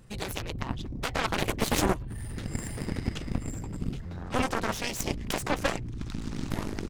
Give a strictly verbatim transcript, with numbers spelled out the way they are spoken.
du deuxième étage. D'accord, allez, dépêchez-vous. On est en danger ici. Qu'est-ce qu'on fait?